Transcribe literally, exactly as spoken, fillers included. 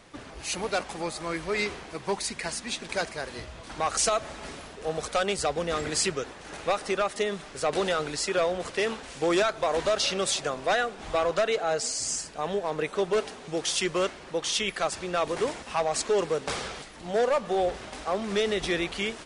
شما در قوازمایی‌های بوکسی کسبی شرکت کردید. مقصد آموختن زبان انگلیسی بود. وقتی رفتیم زبان انگلیسی را آموختیم با یک برادر شناس شدم. ویم برادری از امو آمریکا بود، بوکسچی بود، بوکسچی کسبی نبود و هوسکار بود. ما را با امو منیجری که